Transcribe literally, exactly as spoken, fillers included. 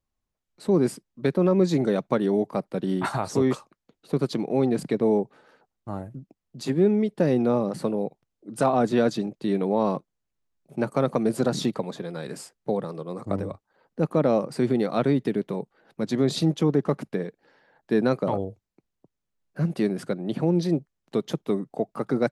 そうです。ベトナム人がやっぱり多かったり、ああ、そういうそうか。人たちも多いんですけど、はい。自分みたいな、その、ザ・アジア人っていうのは、なかなか珍しいかもしれないです。ポーランドのうん。中では。だから、そういうふうに歩いてると、まあ、自分身長でかくて、で、なんか、おう。なんていうんですかね、日本人とちょっと骨格が